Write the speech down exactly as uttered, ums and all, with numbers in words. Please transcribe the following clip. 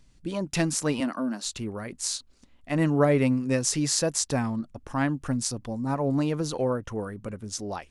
Be intensely in earnest, he writes. And in writing this, he sets down a prime principle not only of his oratory, but of his life.